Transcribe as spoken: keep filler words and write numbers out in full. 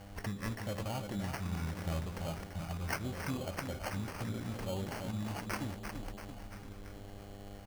und in Quadratdimensionen genau betrachten, aber so viel Abstraktionsvermögen braucht man nicht zu.